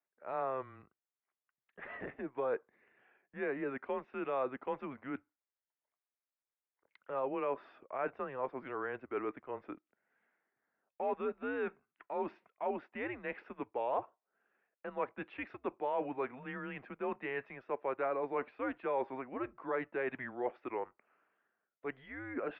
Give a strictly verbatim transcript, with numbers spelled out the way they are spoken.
Um, but yeah, yeah, the concert, uh, the concert was good. Uh, what else? I had something else I was gonna rant about about the concert. Oh, the the I was I was standing next to the bar, and like the chicks at the bar were like literally into it. They were dancing and stuff like that. I was like so jealous. I was like, what a great day to be rostered on. Like, you are